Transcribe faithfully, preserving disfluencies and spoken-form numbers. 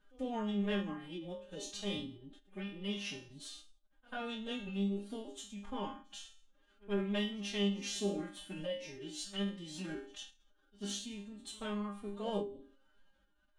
Born memory what has tamed great nations, how ennobling thoughts depart, where men change swords for ledgers and desert the student's power for gold.